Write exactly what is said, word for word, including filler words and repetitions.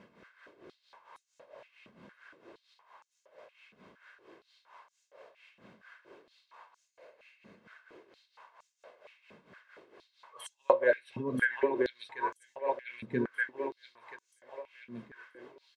صحابك صحابك بيعملوا كده من كده، صحابك بيعملوا كده، بيعملوا كده من كده، بيعملوا كده من كده.